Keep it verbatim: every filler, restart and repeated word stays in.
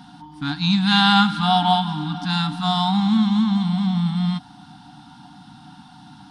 فإذا فرغت فانصب